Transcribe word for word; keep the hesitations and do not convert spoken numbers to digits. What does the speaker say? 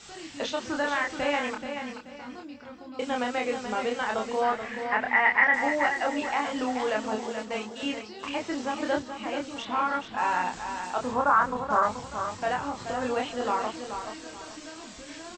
الشخص ده معتاني انما ما جلس ما بيننا علاقات، ابقى انا جوه قوي اهله لما يكونوا مضايقين احس الذنب ده في حياتي مش هعرف اتغاضى عنه بصراحه، فلا هختار الواحد اللي اعرفه.